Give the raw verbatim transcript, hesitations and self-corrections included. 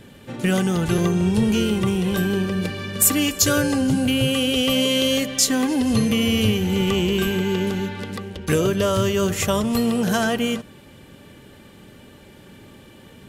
রণরঙ্গিনী শ্রীচণ্ডী Chandi Pralay সংহারে